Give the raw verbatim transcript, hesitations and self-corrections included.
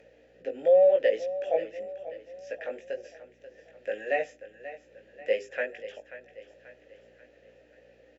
the more there is pomp in circumstance, the less there is time to talk.